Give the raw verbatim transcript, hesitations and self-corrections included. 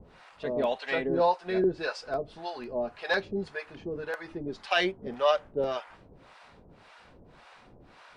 Check the alternators. Check the alternators, yeah. Yes, absolutely. Uh, connections, making sure that everything is tight and not uh,